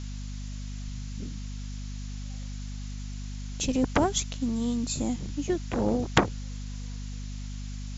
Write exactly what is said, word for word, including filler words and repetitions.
черепашки ниндзя ютуб